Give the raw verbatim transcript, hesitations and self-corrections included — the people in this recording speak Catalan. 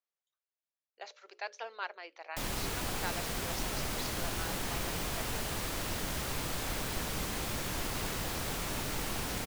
Les propietats del mar Mediterrani són afectades per la seva situació de mar gairebé interior.